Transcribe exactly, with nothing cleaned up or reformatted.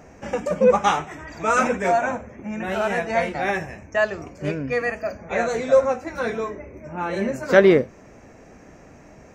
बाहर देखो चलो एक के बेर का ये लोग थे ना ये लोग। हाँ चलिए